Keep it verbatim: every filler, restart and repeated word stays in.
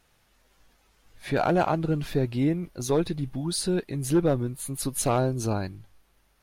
Für alle anderen Vergehen sollte die Buße in Silbermünzen zu zahlen sein.